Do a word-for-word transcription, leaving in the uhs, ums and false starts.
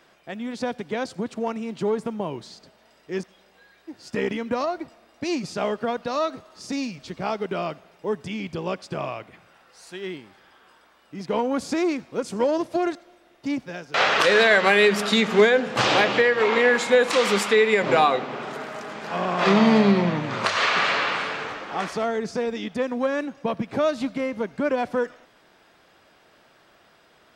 And you just have to guess which one he enjoys the most. Is Stadium Dog, B, Sauerkraut Dog, C, Chicago Dog, or D, Deluxe Dog? C. He's going with C. Let's roll the footage. Keith has it. Hey there, my name's Keith Wynn. My favorite Wiener Schnitzel is a Stadium Dog. Uh, mm. I'm sorry to say that you didn't win, but because you gave a good effort,